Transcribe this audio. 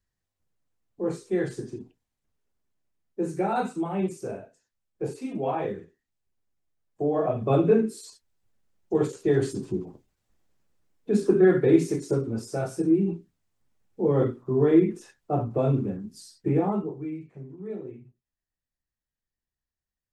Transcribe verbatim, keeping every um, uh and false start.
or scarcity? Is God's mindset, is he wired for abundance or scarcity? Just the bare basics of necessity, or a great abundance beyond what we can really